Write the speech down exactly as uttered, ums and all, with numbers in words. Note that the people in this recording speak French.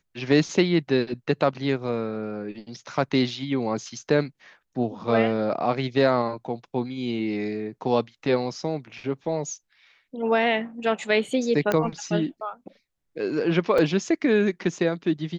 Je vais essayer de- d'établir euh, une stratégie ou un système pour Ouais, euh, arriver à un compromis et cohabiter ensemble, je pense. ouais. Genre, tu vas essayer, de toute C'est façon, comme t'as pas le si... choix. euh, Je, pe- je sais que, que c'est un peu difficile